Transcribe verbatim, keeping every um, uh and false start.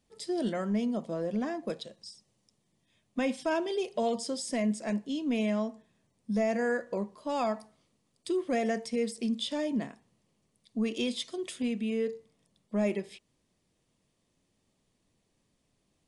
to the learning of other languages. My family also sends an email, letter, or card to relatives in China. We each contribute, write a few